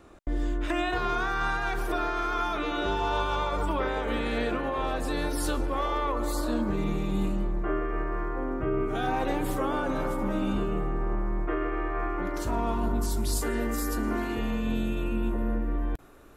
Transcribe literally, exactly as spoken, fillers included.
Some sense to me.